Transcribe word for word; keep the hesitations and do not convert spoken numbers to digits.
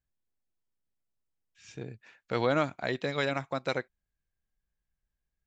Sí. Pues bueno, ahí tengo ya unas cuantas